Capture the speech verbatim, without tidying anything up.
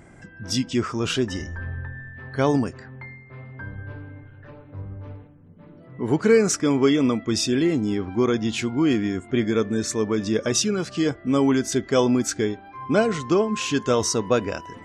Диких лошадей. Калмык. В украинском военном поселении в городе Чугуеве в пригородной слободе Осиновки на улице Калмыцкой наш дом считался богатым.